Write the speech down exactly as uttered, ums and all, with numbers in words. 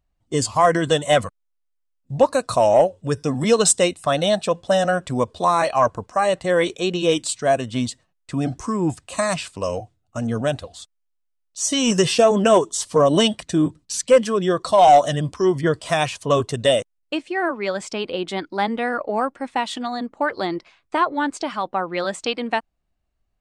is harder than ever. Book a call with the Real Estate Financial Planner to apply our proprietary eighty-eight strategies to improve cash flow on your rentals. See the show notes for a link to schedule your call and improve your cash flow today. If you're a real estate agent, lender, or professional in Portland that wants to help our real estate investors